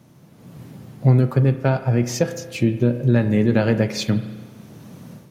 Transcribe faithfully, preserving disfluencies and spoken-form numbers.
On ne connaît pas avec certitude l'année de la rédaction.